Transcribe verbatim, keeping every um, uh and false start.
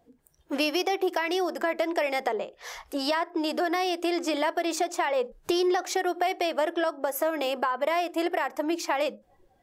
विविध ठिकाणी उद्घाटन करण्यात आले। यात निधोना येथील जिल्हा परिषद शाळेत तीन लक्ष रुपये पेवर क्लॉक बसवणे, बाबरा येथील प्राथमिक शाळेत